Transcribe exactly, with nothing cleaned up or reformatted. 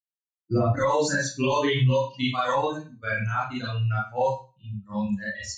La prosa esplode in blocchi di parole governati da una forte impronta espressiva.